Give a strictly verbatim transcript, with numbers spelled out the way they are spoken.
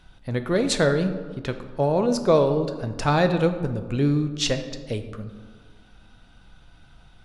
In a great hurry, he took all his gold and tied it up in the blue checked apron.